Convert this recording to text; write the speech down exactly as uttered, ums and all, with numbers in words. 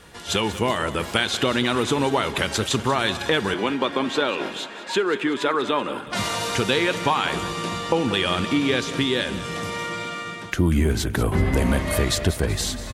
So far, the fast-starting Arizona Wildcats have surprised everyone but themselves. Syracuse, Arizona. Today at five, only on E S P N. Two years ago, they met face to face.